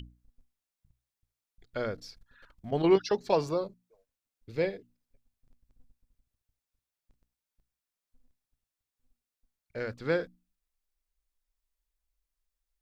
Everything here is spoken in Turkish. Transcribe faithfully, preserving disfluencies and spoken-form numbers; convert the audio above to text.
Evet. Monolog çok fazla ve evet ve